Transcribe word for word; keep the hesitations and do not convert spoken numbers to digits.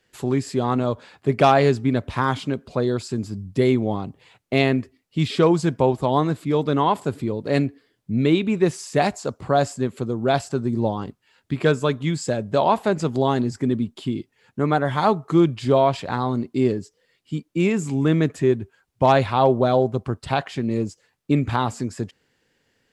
Feliciano. The guy has been a passionate player since day one, and he shows it both on the field and off the field. And maybe this sets a precedent for the rest of the line, because like you said, the offensive line is going to be key. No matter how good Josh Allen is, he is limited by how well the protection is in passing situations.